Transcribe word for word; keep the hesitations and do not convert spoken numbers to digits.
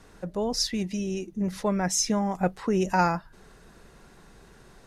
Il a d'abord suivi une formation à Puy-à.